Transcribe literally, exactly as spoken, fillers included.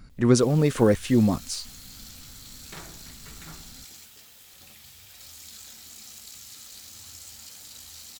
It was only for a few months.